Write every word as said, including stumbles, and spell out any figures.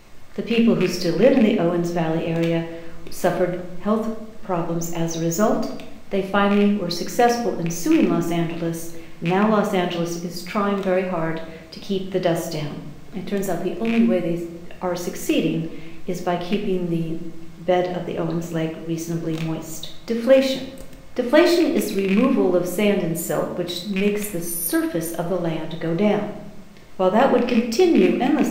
The people who still live in the Owens Valley area suffered health problems as a result. They finally were successful in suing Los Angeles. Now Los Angeles is trying very hard to keep the dust down. It turns out the only way they are succeeding is by keeping the bed of the Owens Lake reasonably moist. Deflation. Deflation is removal of sand and silt, which makes the surface of the land go down. While that would continue endlessly,